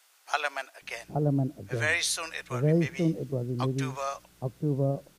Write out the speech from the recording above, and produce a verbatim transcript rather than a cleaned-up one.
Parliament again. Parliament again. Very soon it will Very be maybe, maybe October, October